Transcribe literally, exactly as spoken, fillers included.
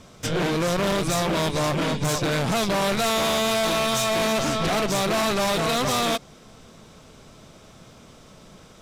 रोज़ा वक़्त हवाला करबला लाज़िम